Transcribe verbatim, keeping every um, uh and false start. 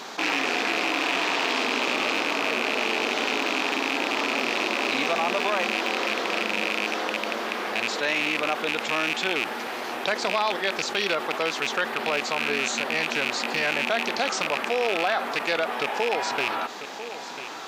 Even on the brake. And staying even up into turn two. It takes a while to get the speed up with those restrictor plates on these engines, Ken. In fact, it takes them a full lap to get up to full speed.